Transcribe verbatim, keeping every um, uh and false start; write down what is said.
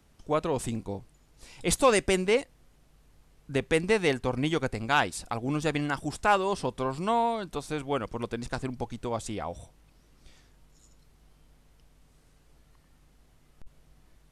cuatro o cinco. Esto depende depende del tornillo que tengáis. Algunos ya vienen ajustados, otros no. Entonces, bueno, pues lo tenéis que hacer un poquito así a ojo.